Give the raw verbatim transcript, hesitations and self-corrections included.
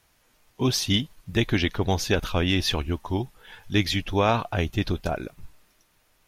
Aussi, dès que j'ai commencé à travailler sur Yoko, l'exutoire a été total.